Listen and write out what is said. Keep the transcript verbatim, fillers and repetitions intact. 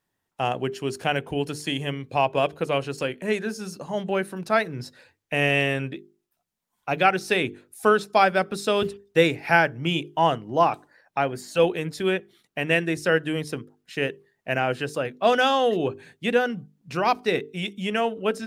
uh, which was kind of cool to see him pop up because I was just like, hey, this is homeboy from Titans. And I got to say, first five episodes, they had me on lock. I was so into it. And then they started doing some shit. And I was just like, oh, no, you done dropped it. You, you know, what's